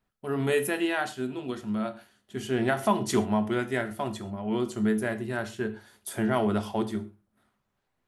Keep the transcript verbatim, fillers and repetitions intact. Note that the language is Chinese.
我准备在地下室弄个什么，就是人家放酒嘛，不是在地下室放酒嘛，我又准备在地下室存上我的好酒。